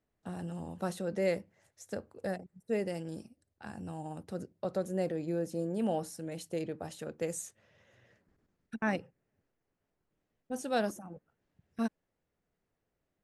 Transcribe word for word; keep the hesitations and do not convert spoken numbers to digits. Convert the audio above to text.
あの場所でストック、えースウェーデンにあのと訪れる友人にもお勧めしている場所です。はい。松原さんは、はい、